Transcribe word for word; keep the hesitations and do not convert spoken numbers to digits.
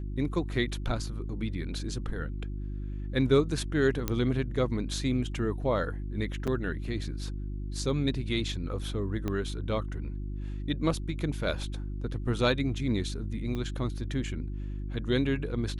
inculcate passive obedience is apparent, and though the spirit of a limited government seems to require, in extraordinary cases, some mitigation of so rigorous a doctrine, it must be confessed that the presiding genius of the English Constitution had rendered a mistake